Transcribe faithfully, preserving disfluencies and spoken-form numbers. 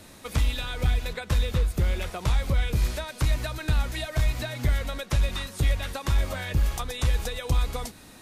I feel alright, like I tell you this, girl, that's my world. Not change, I'm not rearrange, girl, I'm tell you this shit, that's my word. I'm here, say you want come.